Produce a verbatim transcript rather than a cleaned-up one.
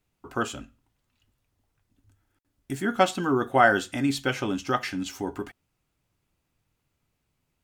per person. If your customer requires any special instructions for preparing